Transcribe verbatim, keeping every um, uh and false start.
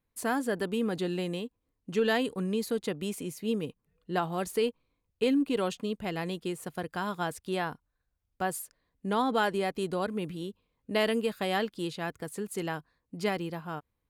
ساز ادبی مجلے نے جولائی انیس سو چبیس عیسوی میں لاہور سے علم کی روشنی پھیلانے کے سفر کا آغاز کیا پس نوآبادیاتی دور میں بھی نیرنگ خیال کی اشاعت کا سلسلہ جاری رہا ۔